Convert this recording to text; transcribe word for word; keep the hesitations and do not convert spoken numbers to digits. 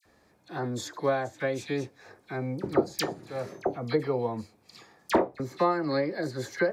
and square faces, and that's just a, a bigger one. And finally, as the stretch